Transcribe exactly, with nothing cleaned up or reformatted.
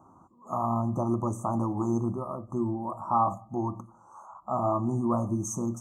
uh, developers find a way to, do, to have both uh, M I U I V six